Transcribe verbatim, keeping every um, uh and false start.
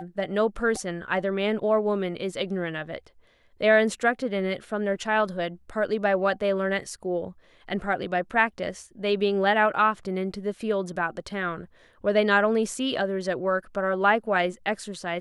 that no person, either man or woman, is ignorant of it. They are instructed in it from their childhood, partly by what they learn at school, and partly by practice, they being led out often into the fields about the town, where they not only see others at work, but are likewise exercised